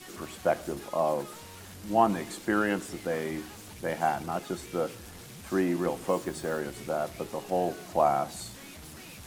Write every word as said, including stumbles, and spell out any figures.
perspective of, one, the experience that they, they had, not just the three real focus areas of that, but the whole class.